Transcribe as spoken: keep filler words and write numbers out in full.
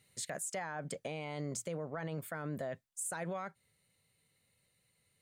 got stabbed and they were running from the sidewalk.